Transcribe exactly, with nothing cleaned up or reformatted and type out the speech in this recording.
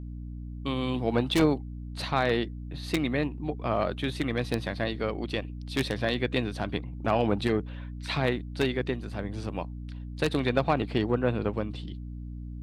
嗯，我们就猜心里面呃，就是心里面先想象一个物件，就想象一个电子产品，然后我们就猜这一个电子产品是什么。在中间的话，你可以问任何的问题。